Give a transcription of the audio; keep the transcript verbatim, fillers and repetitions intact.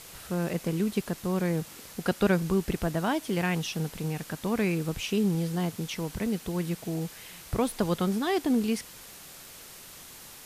это люди, которые, у которых был преподаватель раньше, например, который вообще не знает ничего про методику, просто вот он знает английский